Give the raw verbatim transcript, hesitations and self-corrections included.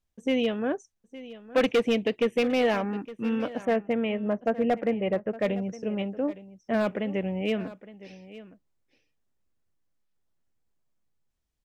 idiomas, porque siento que se me da, mm, o sea, se me es más fácil aprender a tocar un instrumento a aprender un idioma.